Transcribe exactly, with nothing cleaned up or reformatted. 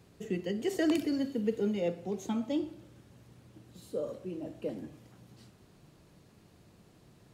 Sweet, just a little, little bit only. I put something so peanut can.